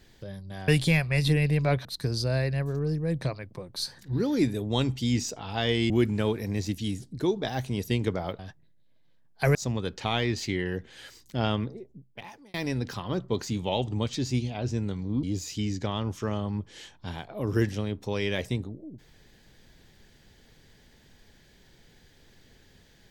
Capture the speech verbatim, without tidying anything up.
Then uh, but you can't mention anything about comics because I never really read comic books. Really, the one piece I would note, and is if you go back and you think about uh, I read some of the ties here, um, Batman in the comic books evolved much as he has in the movies. He's gone from uh, originally played, I think,